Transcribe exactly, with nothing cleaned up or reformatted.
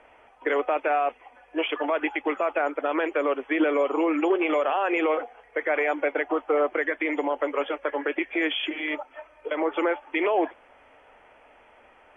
greutatea, nu știu, cumva dificultatea antrenamentelor, zilelor, lunilor, anilor pe care i-am petrecut pregătindu-mă pentru această competiție și le mulțumesc din nou